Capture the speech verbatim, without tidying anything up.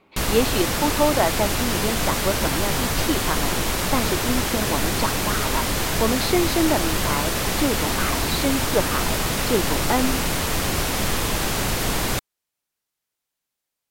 也许偷偷的在心里边想过怎么样去气他们，但是今天我们长大了，我们深深的明白这种爱深似海，这种恩